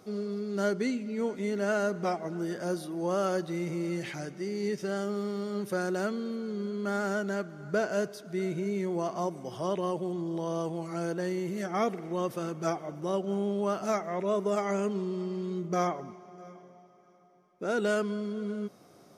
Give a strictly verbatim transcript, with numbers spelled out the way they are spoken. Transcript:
النبي إلى بعض أزواجه حديثا فلما نبأت به وأظهره الله عليه عرف بعضه وأعرض عن بعض فلما